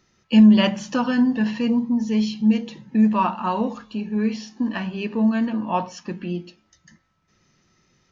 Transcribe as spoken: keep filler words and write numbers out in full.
Im letzteren befinden sich mit über auch die höchsten Erhebungen im Ortsgebiet.